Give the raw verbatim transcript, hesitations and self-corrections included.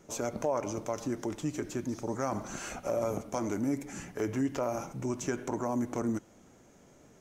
Se e parë çdo parti politike të jetë një program uh, pandemik, e dyta duhet të jetë programi për